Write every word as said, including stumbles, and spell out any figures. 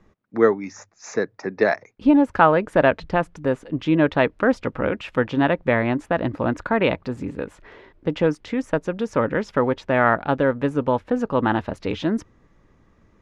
where we sit today. He and his colleagues set out to test this genotype-first approach for genetic variants that influence cardiac diseases. They chose two sets of disorders for which there are other visible physical manifestations.